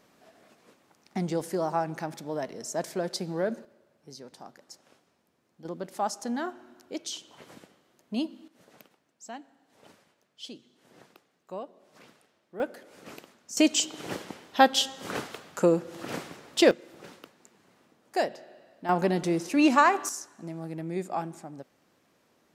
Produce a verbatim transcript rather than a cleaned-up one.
And you'll feel how uncomfortable that is. That floating rib is your target. A little bit faster now. Ich, ni, san, shi, go, ruk, sich, hach, ku, chu. Good. Now we're going to do three heights, and then we're going to move on from the